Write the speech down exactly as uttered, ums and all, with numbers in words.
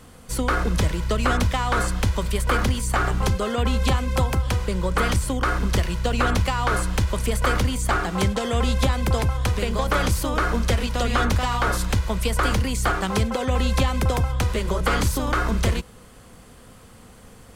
Sur, un territorio en caos, con fiesta y risa, también dolor y llanto. Vengo del sur, un territorio en caos, con fiesta y risa, también dolor y llanto. Vengo del sur, un territorio en caos, con fiesta y risa, también dolor y llanto. Vengo del sur, un territorio